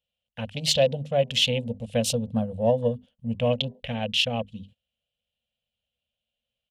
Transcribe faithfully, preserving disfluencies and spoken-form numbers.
At least I don't try to shave the professor with my revolver, retorted Tad sharply.